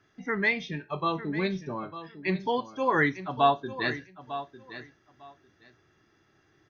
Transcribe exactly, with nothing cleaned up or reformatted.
information about the windstorms and told stories about the desert.